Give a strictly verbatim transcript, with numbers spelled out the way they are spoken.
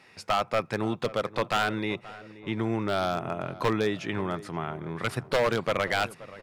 è stata tenuta per tot anni in un uh, collegio, in, una, insomma, in un refettorio per ragazzi.